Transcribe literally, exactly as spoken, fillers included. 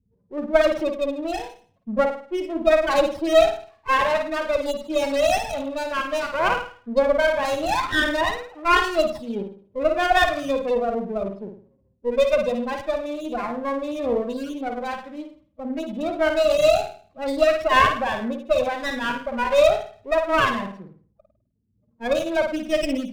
ઉજ્જવળ છે તેમને ભક્તિ પૂજા થાય છે, આરાધના કરીએ છીએ અને એમના નામે આપણે ગરબા ગાઈને આનંદ માણીએ છીએ. એટલે નવરાત્રીનો તહેવાર ઉજવાય છે. એટલે કે જન્માષ્ટમી, રામનવમી, હોળી, નવરાત્રી તમને જે ગમે એ અહીંયા ચાર ધાર્મિક તહેવારના નામ તમારે લખવાના છે. હવે એમ લખી છે કે